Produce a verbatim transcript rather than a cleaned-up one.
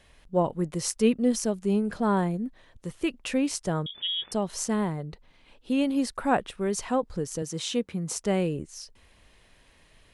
What with the steepness of the incline, the thick tree stumps, soft sand, he and his crutch were as helpless as a ship in stays.